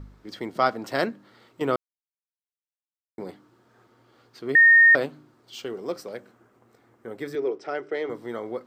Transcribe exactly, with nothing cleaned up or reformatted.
between five and ten, you know. So we play to show you what it looks like. You know, it gives you a little time frame of, you know, what